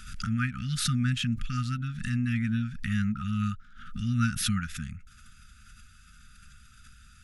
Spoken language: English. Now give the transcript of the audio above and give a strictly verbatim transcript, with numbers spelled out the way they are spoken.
I might also mention positive and negative and uh, all that sort of thing.